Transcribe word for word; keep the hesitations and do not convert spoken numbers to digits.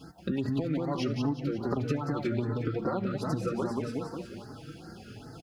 ніхто не може бути притягнутий до відповідальності за вислів.